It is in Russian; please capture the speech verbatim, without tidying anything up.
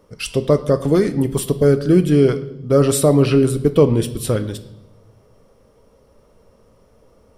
что так, как вы, не поступают люди даже с самой железобетонной специальностью.